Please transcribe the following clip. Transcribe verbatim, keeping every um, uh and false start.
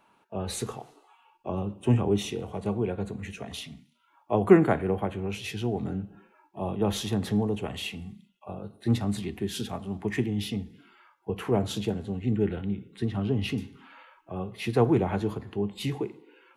呃思考，呃中小微企业的话，在未来该怎么去转型啊、呃？我个人感觉的话，就说是其实我们呃要实现成功的转型，呃增强自己对市场这种不确定性或突然事件的这种应对能力，增强韧性，呃其实在未来还是有很多机会。